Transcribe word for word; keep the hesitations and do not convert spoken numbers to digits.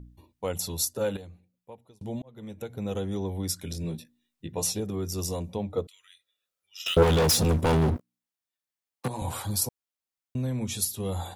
Пальцы устали, папка с бумагами так и норовила выскользнуть и последовать за зонтом, который уже валялся на полу. Ох, несломленное имущество.